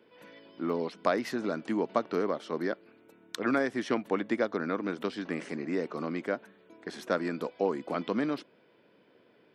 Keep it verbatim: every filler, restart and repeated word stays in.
los países del antiguo Pacto de Varsovia en una decisión política con enormes dosis de ingeniería económica que se está viendo hoy, cuanto menos